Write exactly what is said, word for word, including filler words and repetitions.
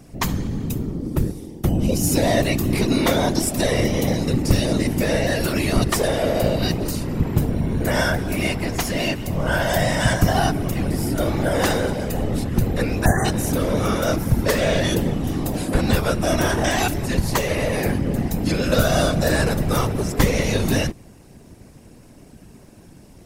He said he couldn't understand until he felt your touch. Now he can see why I love you so much, and that's all unfair. I never thought I'd have to share your love that I thought was given.